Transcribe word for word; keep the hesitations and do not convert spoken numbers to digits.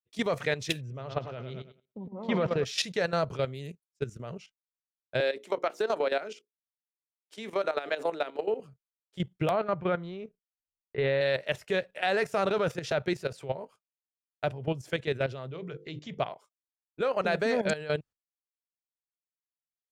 qui va frencher le dimanche en premier, wow. qui va se chicaner en premier ce dimanche, euh, qui va partir en voyage, qui va dans la maison de l'amour, qui pleure en premier. Et, euh, est-ce que Alexandra va s'échapper ce soir à propos du fait qu'il y a de l'agent double et qui part? Là, on avait un, un